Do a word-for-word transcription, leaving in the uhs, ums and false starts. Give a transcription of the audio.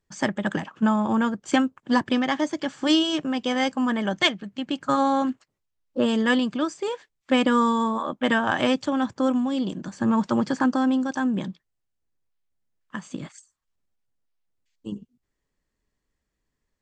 Ser, pero claro, no, uno siempre, las primeras veces que fui me quedé como en el hotel, el típico el all inclusive, pero, pero he hecho unos tours muy lindos. O sea, me gustó mucho Santo Domingo también. Así es. Sí.